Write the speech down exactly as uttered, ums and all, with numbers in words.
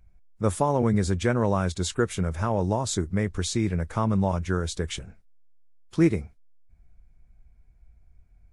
The following is a generalized description of how a lawsuit may proceed in a common law jurisdiction. Pleading.